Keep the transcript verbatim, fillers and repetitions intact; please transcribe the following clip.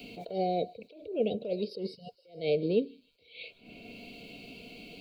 Eh, purtroppo non ho ancora visto Il Signore degli Anelli.